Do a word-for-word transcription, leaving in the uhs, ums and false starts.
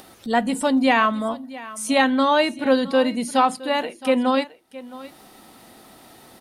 La diffondiamo, sia noi produttori di software che noi